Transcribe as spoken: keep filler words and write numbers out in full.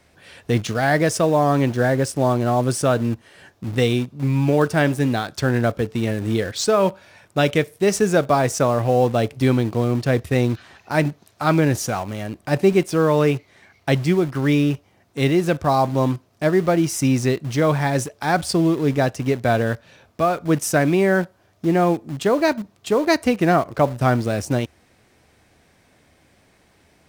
They drag us along and drag us along, and all of a sudden, they more times than not turn it up at the end of the year. So, like, if this is a buy, sell, or hold, like doom and gloom type thing, I'm I'm gonna sell, man. I think it's early. I do agree it is a problem. Everybody sees it. Joe has absolutely got to get better. But with Symir, you know, Joe got Joe got taken out a couple times last night.